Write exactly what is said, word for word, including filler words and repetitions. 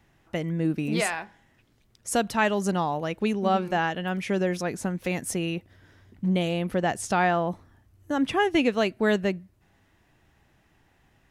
in movies. Yeah. Subtitles and all. Like, we love mm-hmm. that. And I'm sure there's like some fancy name for that style. I'm trying to think of like where the